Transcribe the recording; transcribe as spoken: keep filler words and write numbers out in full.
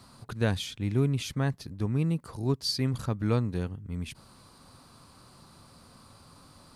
מוקדש לעילוי נשמת דומיניק רות שמחה בלונדר ממשפחת